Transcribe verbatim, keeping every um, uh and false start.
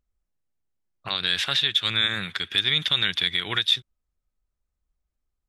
아, 네. 사실 저는 그 배드민턴을 되게 오래 치,